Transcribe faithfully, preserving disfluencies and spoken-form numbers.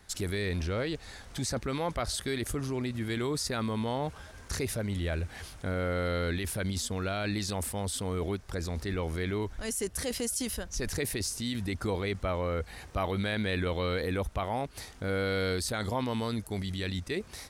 ce qu'il y avait Enjoy, tout simplement parce que les folles journées du vélo, c'est un moment très familial. Euh, les familles sont là, les enfants sont heureux de présenter leur vélo. Oui, c'est très festif. C'est très festif, décoré par, euh, par eux-mêmes et, leur, et leurs parents. Euh, c'est un grand moment de convivialité.